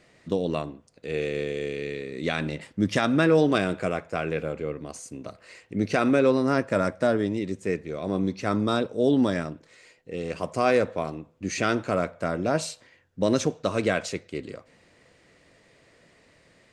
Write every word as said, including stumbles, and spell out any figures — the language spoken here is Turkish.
da olan e, yani mükemmel olmayan karakterleri arıyorum aslında. Mükemmel olan her karakter beni irite ediyor ama mükemmel olmayan, e, hata yapan, düşen karakterler bana çok daha gerçek geliyor.